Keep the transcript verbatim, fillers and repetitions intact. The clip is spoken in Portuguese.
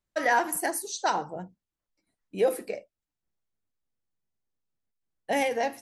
olhava e se assustava. E eu fiquei, é, deve